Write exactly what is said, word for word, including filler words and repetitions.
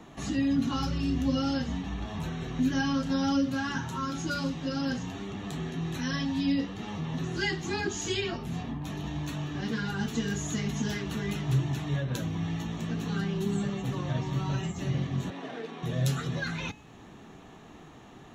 To Hollywood, they'll know that I'm so good. And you flip through shield, and I just say to them green. The money will go right in.